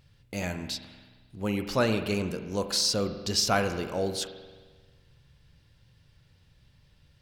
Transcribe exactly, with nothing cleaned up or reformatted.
And when you're playing a game that looks so decidedly old school,